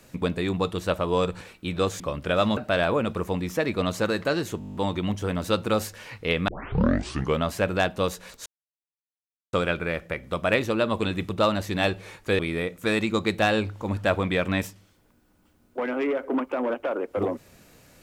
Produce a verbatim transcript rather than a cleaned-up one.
cincuenta y uno votos a favor y dos contra. Vamos para, bueno, profundizar y conocer detalles. Supongo que muchos de nosotros eh, más conocer datos sobre el respecto. Para ello hablamos con el diputado nacional Federico. Federico, ¿qué tal? ¿Cómo estás? Buen viernes. Buenos días, ¿cómo están? Buenas tardes, perdón.